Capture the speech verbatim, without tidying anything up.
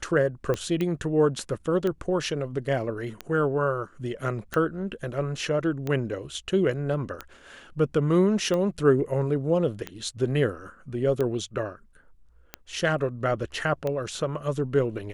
tread proceeding towards the further portion of the gallery, where were the uncurtained and unshuttered windows, two in number, but the moon shone through only one of these, the nearer, the other was dark, shadowed by the chapel or some other building